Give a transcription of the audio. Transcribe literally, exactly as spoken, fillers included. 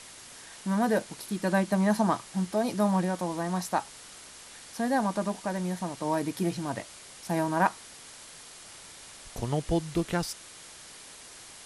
今までお聞きいただいた皆様、本当にどうもありがとうございました。それではまたどこかで皆様とお会いできる日まで。さようなら。このポッドキャスト